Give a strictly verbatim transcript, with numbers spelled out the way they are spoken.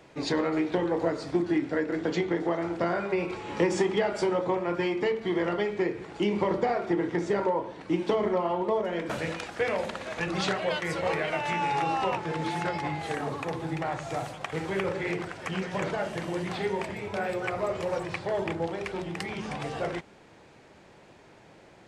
Saranno intorno quasi tutti tra i trentacinque e i quaranta anni e si piazzano con dei tempi veramente importanti, perché siamo intorno a un'ora e però diciamo che poi alla fine lo sport è riuscito a vincere, lo sport di massa è quello che è importante, come dicevo prima, è una valvola di sfogo, un momento di crisi che sta